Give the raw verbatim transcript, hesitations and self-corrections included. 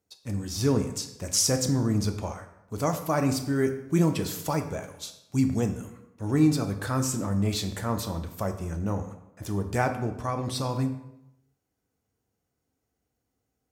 and resilience that sets Marines apart. With our fighting spirit, we don't just fight battles, we win them. Marines are the constant our nation counts on to fight the unknown, and through adaptable problem solving,